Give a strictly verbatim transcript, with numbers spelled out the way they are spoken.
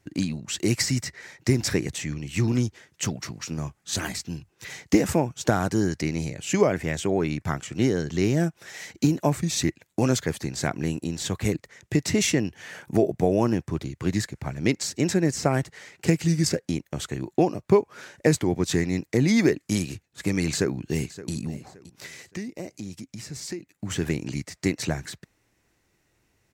E U's exit den treogtyvende juni to tusind og seksten. Derfor startede denne her syvoghalvfjerds-årige pensionerede lærer en officiel underskriftsindsamling, en såkaldt petition, hvor borgerne på det britiske parlaments internetsite kan klikke sig ind og skrive under på, at Storbritannien alligevel ikke skal melde sig ud af E U. Det er ikke i sig selv usædvanligt, den slags